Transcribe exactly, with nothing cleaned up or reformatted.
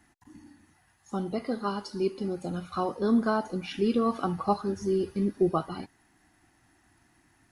Von Beckerath lebte mit seiner Frau Irmgard in Schlehdorf am Kochelsee in Oberbayern.